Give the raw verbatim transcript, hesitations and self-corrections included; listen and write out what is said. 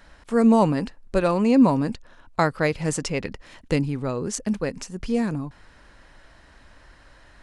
For a moment, but only a moment, Arkwright hesitated. Then he rose and went to the piano.